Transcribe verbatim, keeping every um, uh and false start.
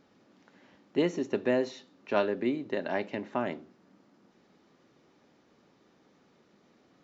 This is the best Jalebi that I can find